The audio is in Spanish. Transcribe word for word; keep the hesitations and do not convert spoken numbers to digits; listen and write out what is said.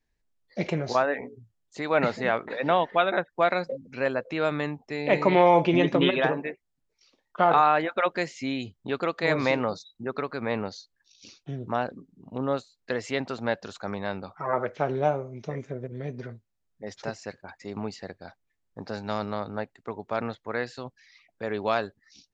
Es que no sé. Cuadra- sí, bueno, sí, a- no, cuadras, cuadras Es relativamente como ni, quinientos ni metros. grandes. Claro, Ah, yo creo que sí, yo creo que pues sí. menos, yo creo que menos, Mm. más, unos trescientos metros caminando. Ah, pues está al lado entonces del metro. Sí. Está cerca, sí, muy cerca. Entonces no, no, no hay que preocuparnos por eso, pero igual.